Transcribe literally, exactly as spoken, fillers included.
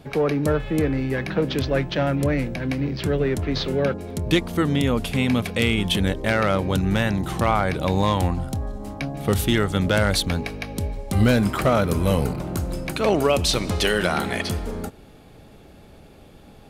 Gordy Murphy, and he uh, coaches like John Wayne. I mean, he's really a piece of work. Dick Vermeil came of age in an era when men cried alone for fear of embarrassment. Men cried alone. Go rub some dirt on it.